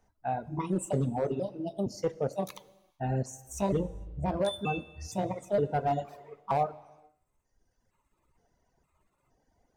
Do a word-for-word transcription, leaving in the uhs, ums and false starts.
buying selling हो रही है, लेकिन सिर्फ और सिर्फ सेलिंग जरूरतमंद सेलर सेल कर रहे हैं और